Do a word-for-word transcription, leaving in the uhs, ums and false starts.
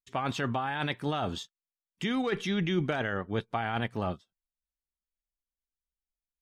sponsor Bionic Gloves. Do what you do better with Bionic Gloves.